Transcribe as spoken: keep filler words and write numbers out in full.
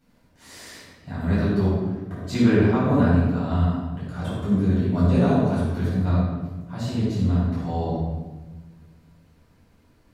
아무래도 또 복직을 하고 나니까 우리 가족분들이 언제나 뭐 가족들 생각하시겠지만 더